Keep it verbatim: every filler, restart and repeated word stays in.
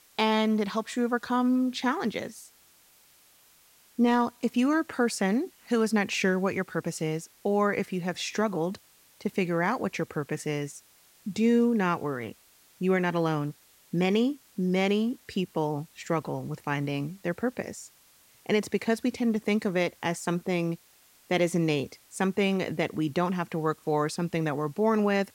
and it helps you overcome challenges. Now, if you are a person who is not sure what your purpose is, or if you have struggled to figure out what your purpose is, do not worry. You are not alone. Many, many people struggle with finding their purpose. And it's because we tend to think of it as something that is innate, something that we don't have to work for, something that we're born with,